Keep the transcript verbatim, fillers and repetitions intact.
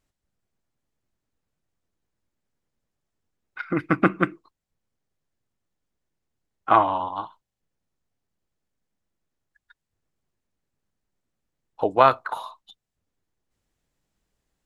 อ๋อผมว่า